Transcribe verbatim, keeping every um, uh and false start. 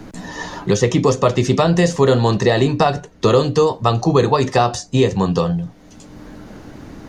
Los equipos participantes fueron Montreal Impact, Toronto, Vancouver Whitecaps y Edmonton.